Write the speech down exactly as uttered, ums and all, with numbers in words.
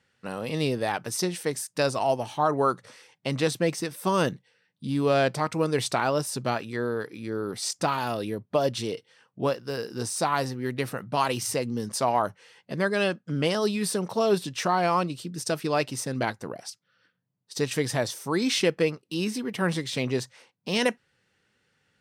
know, any of that, but Stitch Fix does all the hard work and just makes it fun. You uh, talk to one of their stylists about your your style, your budget, what the, the size of your different body segments are, and they're going to mail you some clothes to try on. You keep the stuff you like, you send back the rest. Stitch Fix has free shipping, easy returns and exchanges, and a